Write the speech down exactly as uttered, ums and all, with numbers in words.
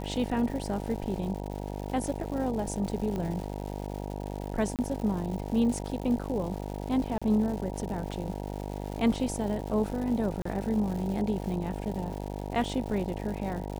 she found herself repeating, as if it were a lesson to be learned. Presence of mind means keeping cool and having your wits about you, and she said it over and over every morning and evening after that, as she braided her hair.